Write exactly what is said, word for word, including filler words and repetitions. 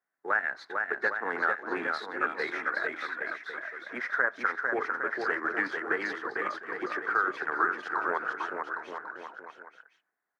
Last, but definitely not least, innovation traps. These traps are important because they reduce base which occurs in erosion corners.